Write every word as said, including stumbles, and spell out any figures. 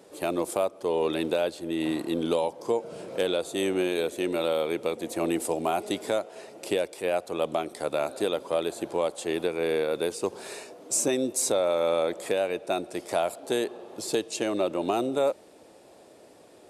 Che hanno fatto le indagini in loco e assieme, assieme alla ripartizione informatica che ha creato la banca dati alla quale si può accedere adesso senza creare tante carte se c'è una domanda.